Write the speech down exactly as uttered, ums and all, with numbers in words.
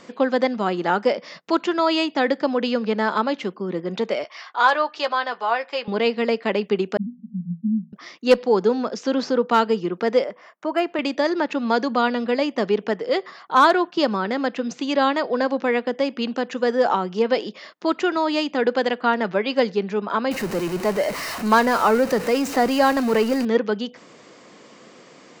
மேற்கொள்வதன் வாயிலாக புற்றுநோயை தடுக்க முடியும் என அமைச்சு கூறுகின்றது. ஆரோக்கியமான வாழ்க்கை முறைகளை கடைபிடிப்பது, எப்போதும் சுறுசுறுப்பாக இருப்பது, புகைப்பிடித்தல் மற்றும் மதுபானங்களை தவிர்ப்பது, ஆரோக்கியமான மற்றும் சீரான உணவு பழக்கத்தை பின்பற்றுவது ஆகியவை புற்றுநோயை தடுப்பதற்கான வழிகள் என்றும் அமைச்சு தெரிவித்தது. மன அழுத்தத்தை சரியான முறையில் நிர்வகிக்க